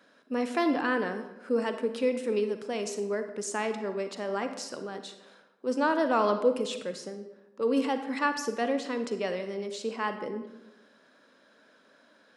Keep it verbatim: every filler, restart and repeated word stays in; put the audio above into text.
My friend Anna, who had procured for me the place and work beside her which I liked so much, was not at all a bookish person, but we had perhaps a better time together than if she had been.